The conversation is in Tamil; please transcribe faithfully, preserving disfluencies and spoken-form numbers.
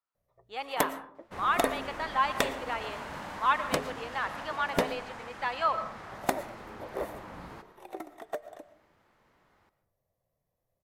ஏன்யா மாடு மேய்க்கத்தான் லாய்க்கு இருக்கிறாயே, மாடு மேய்ப்பது என்ன அதிகமான வேலை என்று நினைத்தாயோ?